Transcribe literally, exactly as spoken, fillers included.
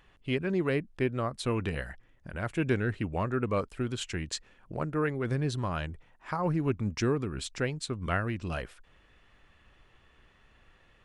He at any rate did not so dare, and after dinner he wandered about through the streets, wondering within his mind how he would endure the restraints of married life.